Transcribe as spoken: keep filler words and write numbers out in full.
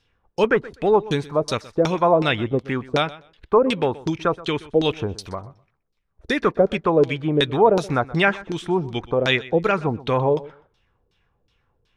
Obeť spoločenstva sa vzťahovala na jednotlivca, ktorý bol súčasťou spoločenstva. V tejto kapitole vidíme dôraz na kňazskú službu, ktorá je obrazom toho,